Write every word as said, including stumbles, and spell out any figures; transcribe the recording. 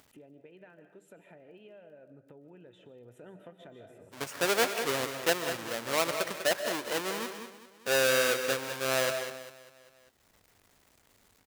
يعني بعيد عن القصة الحقيقية مطولة شوية، بس أنا متفرجش عليها الصراحة. بس خلي بالك يعني كمل، يعني هو انا فاكر في اخر الانمي آه كان آه